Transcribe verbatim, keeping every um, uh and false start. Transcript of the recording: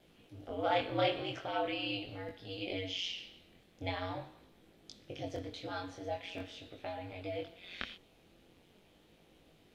light, lightly cloudy, murky-ish now because of the two ounces extra of superfatting I did.